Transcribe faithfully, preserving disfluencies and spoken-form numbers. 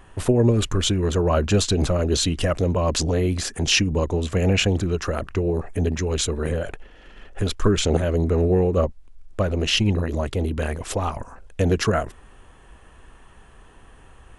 Foremost pursuers arrived just in time to see Captain Bob's legs and shoe buckles vanishing through the trap door in the joist overhead, his person having been whirled up by the machinery like any bag of flour, and the trap